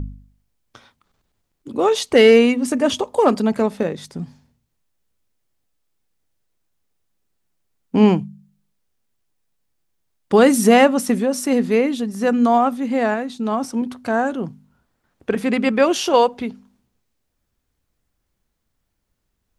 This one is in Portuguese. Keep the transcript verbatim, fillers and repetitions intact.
Gostei. Você gastou quanto naquela festa? Hum. Pois é, você viu a cerveja? dezenove reais. Nossa, muito caro. Preferi beber o chopp.